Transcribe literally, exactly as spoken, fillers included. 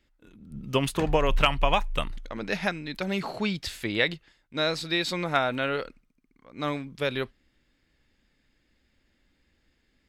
De står bara och trampar vatten. Ja, men det händer ju inte. Han är ju skitfeg. Nej, alltså det är som det här när, när de väljer att